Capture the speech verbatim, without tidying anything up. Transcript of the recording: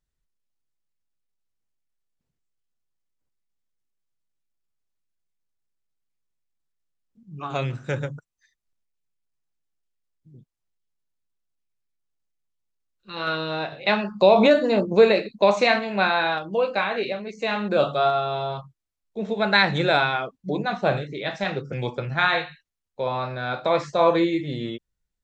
Vâng. À, em có biết nhưng với lại cũng có xem, nhưng mà mỗi cái thì em mới xem được uh, Kung Fu Panda hình như là bốn năm phần ấy, thì em xem được phần một phần hai, còn uh, Toy Story thì